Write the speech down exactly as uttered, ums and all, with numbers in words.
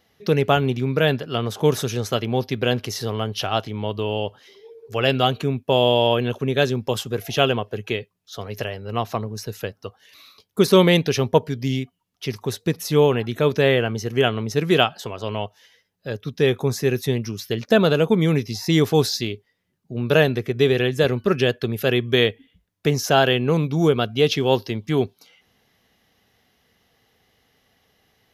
Nei panni di un brand, l'anno scorso ci sono stati molti brand che si sono lanciati in modo, volendo anche un po', in alcuni casi un po' superficiale, ma perché sono i trend, no? Fanno questo effetto. In questo momento c'è un po' più di circospezione, di cautela, mi servirà, non mi servirà, insomma sono eh, tutte considerazioni giuste. Il tema della community, se io fossi un brand che deve realizzare un progetto, mi farebbe pensare non due ma dieci volte in più